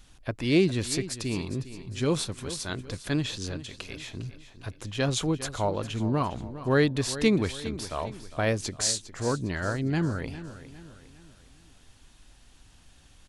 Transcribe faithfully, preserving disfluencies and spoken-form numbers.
At the age of sixteen, Joseph was sent to finish his education at the Jesuits' college in Rome, where he distinguished himself by his extraordinary memory.